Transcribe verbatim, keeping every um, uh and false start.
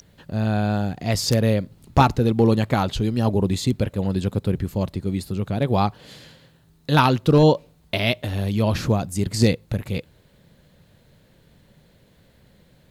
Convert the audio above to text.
eh, essere parte del Bologna Calcio. Io mi auguro di sì, perché è uno dei giocatori più forti che ho visto giocare qua. L'altro è eh, Joshua Zirkzee, perché